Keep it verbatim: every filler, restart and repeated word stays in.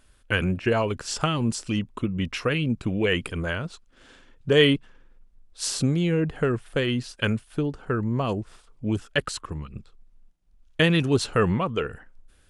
angelic sound sleep could be trained to waken us, they smeared her face and filled her mouth with excrement. And it was her mother,